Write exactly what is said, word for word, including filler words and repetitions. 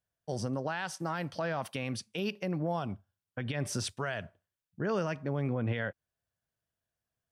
in the last nine playoff games, eight and one against the spread. Really like New England here.